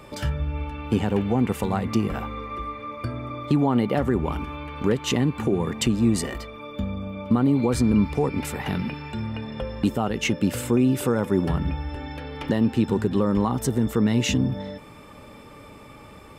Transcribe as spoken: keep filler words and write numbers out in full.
He had a wonderful idea. He wanted everyone, rich and poor, to use it. Money wasn't important for him. He thought it should be free for everyone. Then people could learn lots of information